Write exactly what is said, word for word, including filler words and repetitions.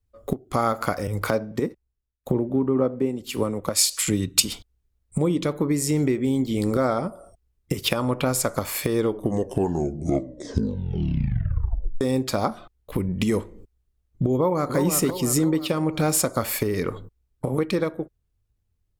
ku paaka enkadde ku luguudo lwa Ben Kiwanuka Street. Muyita ku bizimbe bingi nga ekya Mutaasa Kafeero ku mukono gwa kkono, Center ku ddyo. Bw'oba waakayisa ekizimbe kya Mutaasa Kafeero owetera ku